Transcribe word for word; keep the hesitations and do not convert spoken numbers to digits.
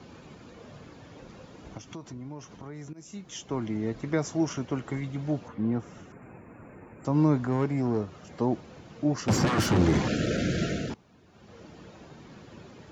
А что, ты не можешь произносить, что ли? Я тебя слушаю только в виде букв. Мне со мной говорила, что уши слышали.